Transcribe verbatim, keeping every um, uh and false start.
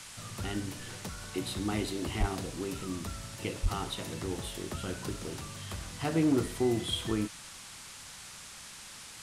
and it's amazing how that we can get parts out the door so, so quickly. Having the full suite